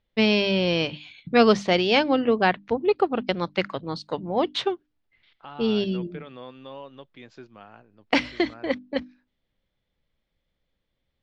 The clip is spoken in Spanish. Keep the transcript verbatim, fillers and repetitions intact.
Me, me gustaría en un lugar público porque no te conozco mucho Ah, no, y pero no, no, no pienses mal, no pienses mal.